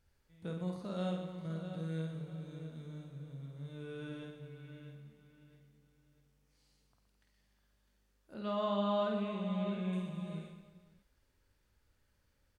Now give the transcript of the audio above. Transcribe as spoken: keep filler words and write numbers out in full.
بمحمد إلهي